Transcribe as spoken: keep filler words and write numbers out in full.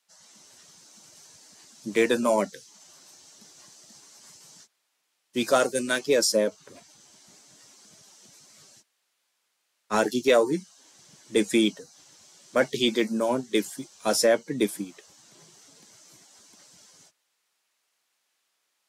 Did not, स्वीकार करना कि एक्सेप्ट, हार की क्या होगी defeat, but he did not accept defeat.